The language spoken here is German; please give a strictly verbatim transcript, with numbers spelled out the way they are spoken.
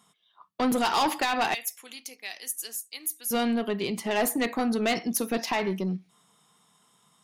Unsere Aufgabe als Politiker ist es, insbesondere die Interessen der Konsumenten zu verteidigen.